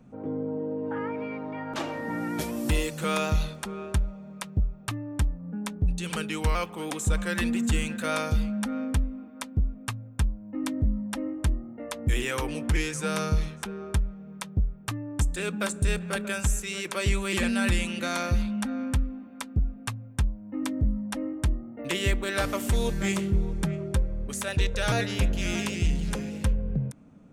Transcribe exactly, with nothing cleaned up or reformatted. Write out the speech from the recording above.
Eka Ndima ndi wako usakale ndijenka Eya omupeza Step by step I can see by you yanalenga Ndiye bwela pafupi Usandi taliki